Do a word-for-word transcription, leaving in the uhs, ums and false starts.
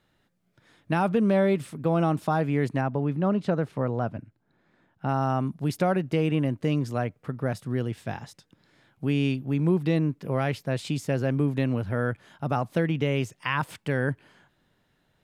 Now, I've been married for going on five years now, but we've known each other for eleven. Um, we started dating and things like progressed really fast. We we moved in, or I, as she says, I moved in with her about thirty days after